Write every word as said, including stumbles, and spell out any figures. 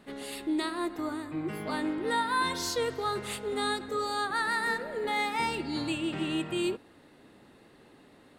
那段欢乐时光，那段美丽的